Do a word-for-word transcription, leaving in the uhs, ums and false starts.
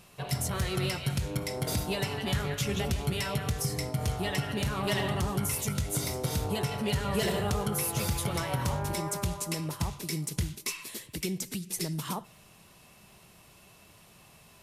Tie me up, you let me out, you let me out, you let me out, you let it on the street, you let me out, you let it on the street. When my heart begin to beat and then my heart begin to beat, begin to beat and then my heart